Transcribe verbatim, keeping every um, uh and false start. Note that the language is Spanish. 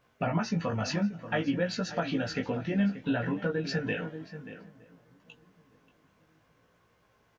Para más información, hay diversas páginas que contienen la ruta del sendero.